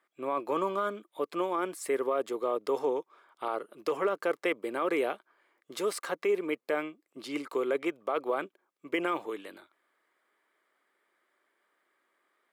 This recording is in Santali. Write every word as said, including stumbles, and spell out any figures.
ᱱᱚᱣᱟ ᱜᱚᱱᱚᱝᱟᱱ, ᱚᱛᱱᱚᱜᱼᱟᱱ ᱥᱮᱨᱣᱟ ᱡᱚᱜᱟᱣ ᱫᱚᱦᱚ ᱟᱨ ᱫᱚᱦᱲᱟ ᱠᱟᱨᱛᱮ ᱵᱮᱱᱟᱣ ᱨᱮᱭᱟᱜ ᱡᱚᱥ ᱠᱷᱟᱹᱛᱤᱨ ᱢᱤᱫᱴᱟᱝ ᱡᱤᱞ ᱠᱚ ᱞᱟᱹᱜᱤᱫ ᱵᱟᱜᱽᱣᱟᱱ ᱵᱮᱱᱟᱣ ᱦᱩᱭ ᱞᱮᱱᱟ ᱾